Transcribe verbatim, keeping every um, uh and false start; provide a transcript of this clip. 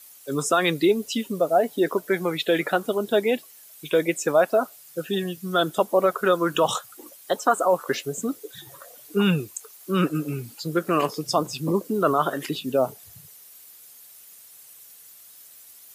Ich muss sagen, in dem tiefen Bereich, hier, guckt euch mal, wie steil die Kante runtergeht. Wie steil geht's hier weiter? Da fühle ich mich mit meinem Top-Water-Kühler wohl doch etwas aufgeschmissen. Mm, mm, mm, mm. Zum Glück nur noch so zwanzig Minuten, danach endlich wieder